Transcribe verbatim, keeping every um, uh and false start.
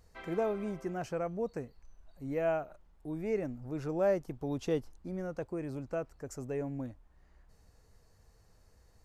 Когда вы видите наши работы, я уверен, вы желаете получать именно такой результат, как создаем мы.